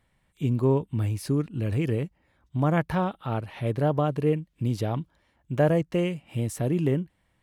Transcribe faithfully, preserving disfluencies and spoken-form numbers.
ᱤᱝᱜᱚᱼᱢᱚᱦᱤᱥᱩᱨ ᱞᱟᱹᱲᱦᱟᱹᱭ ᱨᱮ ᱢᱟᱨᱟᱴᱷᱟ ᱟᱨ ᱦᱟᱭᱫᱨᱟᱵᱟᱫ ᱨᱮᱱ ᱱᱤᱡᱟᱢ ᱫᱟᱨᱟᱭᱛᱮ ᱦᱮᱸ ᱥᱟᱹᱨᱤ ᱞᱮᱱ